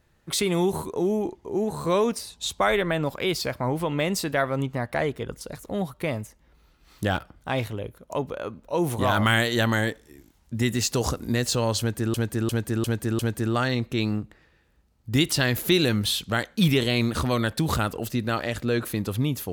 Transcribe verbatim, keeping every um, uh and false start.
zien hoe, hoe, hoe groot Spider-Man nog is, zeg maar. Hoeveel mensen daar wel niet naar kijken. Dat is echt ongekend. Ja. Eigenlijk. Ook, overal. Ja, maar, ja, maar dit is toch net zoals met de, met de, met de, met de, met de Lion King. Dit zijn films waar iedereen gewoon naartoe gaat, of die het nou echt leuk vindt of niet.